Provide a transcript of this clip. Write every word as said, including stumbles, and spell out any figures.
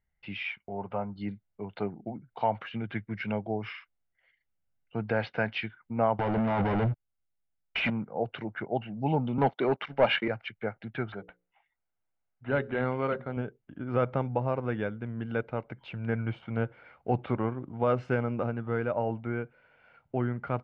İş oradan gir. Orta, o kampüsün öteki ucuna koş. Sonra dersten çık. Ne yapalım ne yapalım. Şimdi otur, otur, otur bulunduğun noktaya otur, başka yapacak bir aktivite yok zaten. Ya genel olarak hani zaten bahar da geldi. Millet artık çimlerin üstüne oturur. Varsa yanında hani böyle aldığı oyun